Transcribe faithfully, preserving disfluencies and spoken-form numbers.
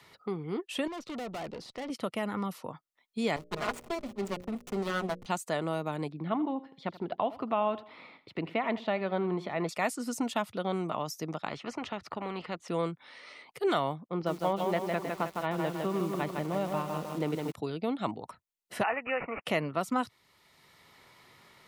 Mhm. Schön, dass du dabei bist. Stell dich doch gerne einmal vor. Ja, ich bin Astrid, ich bin seit fünfzehn Jahren beim Cluster Erneuerbare Energien Hamburg. Ich habe es mit aufgebaut. Ich bin Quereinsteigerin, bin ich eigentlich Geisteswissenschaftlerin aus dem Bereich Wissenschaftskommunikation. Genau, unser Branchennetzwerk mit fast dreihundert Firmen im Bereich Erneuerbare in der Metropolregion Hamburg. Für alle, die euch nicht kennen, was macht